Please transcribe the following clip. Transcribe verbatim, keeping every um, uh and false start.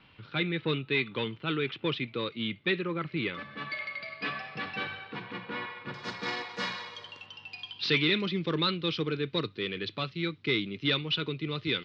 Jaime Fonte, Gonzalo Expósito y Pedro García. Seguiremos informando sobre deporte en el espacio que iniciamos a continuación.